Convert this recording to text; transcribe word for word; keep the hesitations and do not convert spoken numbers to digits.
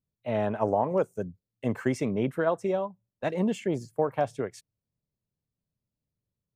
And along with the increasing need for L T L, that industry is forecast to expand.